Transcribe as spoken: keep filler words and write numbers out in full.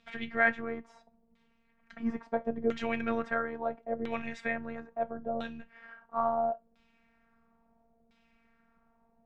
After he graduates, he's expected to go join the military like everyone in his family has ever done. Uh,